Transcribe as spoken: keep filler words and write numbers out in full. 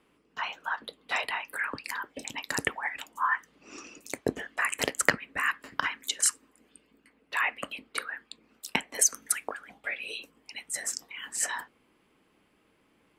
I loved tie-dye growing up and I got to wear it a lot. But the fact that it's coming back, I'm just diving into it. And this one's like really pretty and it says NASA.